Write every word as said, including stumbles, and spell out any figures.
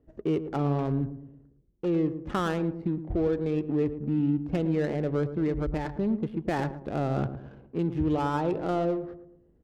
it um, is time to coordinate with the ten-year anniversary of her passing, because she passed uh, in July of